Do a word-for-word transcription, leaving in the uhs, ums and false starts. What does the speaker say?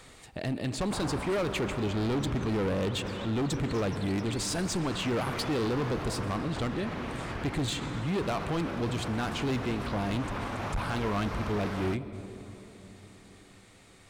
And in some sense, if you're at a church where there's loads of people your age, loads of people like you, there's a sense in which you're actually a little bit disadvantaged, aren't you? Because you at that point will just naturally be inclined to hang around people like you.